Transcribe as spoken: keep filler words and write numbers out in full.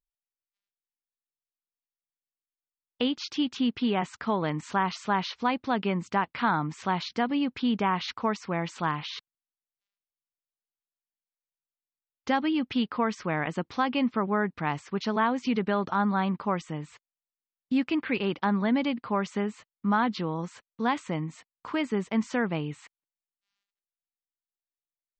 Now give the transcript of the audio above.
https colon slash slash flyplugins dot com slash wp dash courseware slash W P Courseware is a plugin for WordPress which allows you to build online courses. You can create unlimited courses, modules, lessons, quizzes and surveys.